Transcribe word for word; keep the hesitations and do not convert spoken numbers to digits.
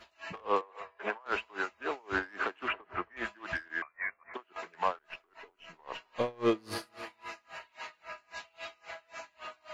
э, понимаю, что я делаю, и хочу, чтобы другие люди тоже понимали, что это очень важно.